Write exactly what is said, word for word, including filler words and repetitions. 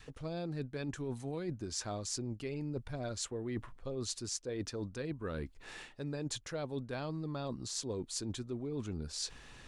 The plan had been to avoid this house and gain the pass where we proposed to stay till daybreak, and then to travel down the mountain slopes into the wilderness.